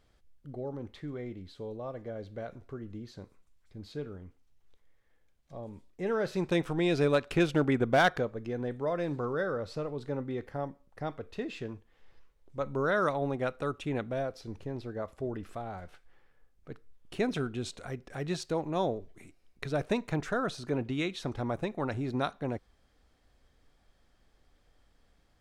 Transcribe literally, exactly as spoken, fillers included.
Gorman two eighty, so a lot of guys batting pretty decent considering. Um, interesting thing for me is they let Kisner be the backup again. They brought in Barrera, said it was going to be a comp- competition, but Barrera only got thirteen at bats and Kinsler got forty-five. But Kinsler just, I, I just don't know, because I think Contreras is going to D H sometime. I think we're not, he's not going to